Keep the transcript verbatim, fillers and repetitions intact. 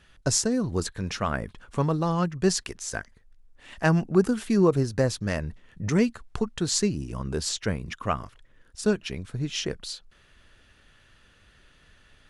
A sail was contrived from a large biscuit sack, and with a few of his best men, Drake put to sea on this strange craft, searching for his ships.